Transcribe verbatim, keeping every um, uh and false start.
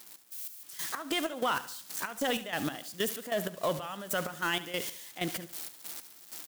I'll give it a watch. I'll tell you that much. Just because the Obamas are behind it and con-